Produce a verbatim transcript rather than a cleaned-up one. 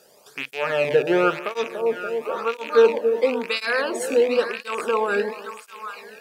beforehand that we were both a little bit embarrassed, maybe that we don't know our